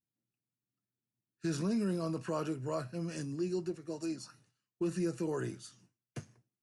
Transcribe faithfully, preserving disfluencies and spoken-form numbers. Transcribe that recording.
His lingering on the project brought him in legal difficulties with the authorities.